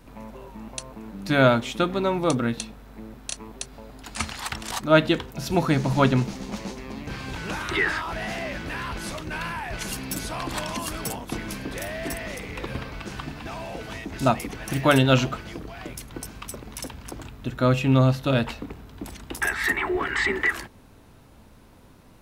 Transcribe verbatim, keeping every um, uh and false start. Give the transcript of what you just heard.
Так, что бы нам выбрать? Давайте с мухой походим. Yes. Да, прикольный ножик. Только очень много стоит.